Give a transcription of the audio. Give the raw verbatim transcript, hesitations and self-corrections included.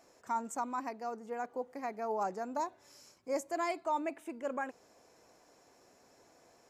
खानसामा हैगा वो जिहड़ा कुक हैगा वो आ जाता। इस तरह एक कॉमिक फिगर बन